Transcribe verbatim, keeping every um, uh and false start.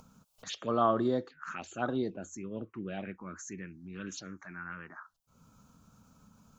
Eskola horiek jazarri eta zigortu beharrekoak ziren Miguel Sanzen arabera.